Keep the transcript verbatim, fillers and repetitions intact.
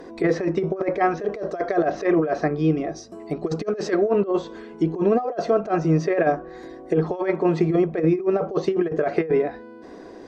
que es el tipo de cáncer que ataca a las células sanguíneas. En cuestión de segundos y con una oración tan sincera, el joven consiguió impedir una posible tragedia.